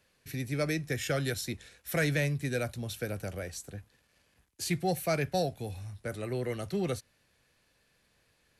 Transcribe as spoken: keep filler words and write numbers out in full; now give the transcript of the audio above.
definitivamente sciogliersi fra i venti dell'atmosfera terrestre. Si può fare poco per la loro natura,